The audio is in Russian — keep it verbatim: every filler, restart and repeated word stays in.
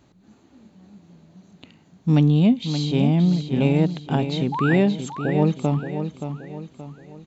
мне семь лет а тебе сколько